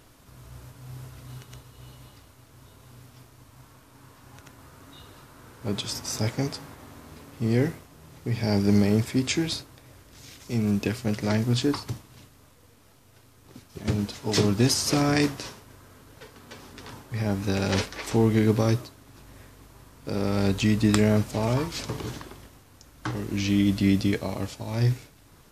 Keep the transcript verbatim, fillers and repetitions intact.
But just a second. Here we have the main features in different languages, and over this side we have the four gigabyte uh, G D D R five or G D D R five.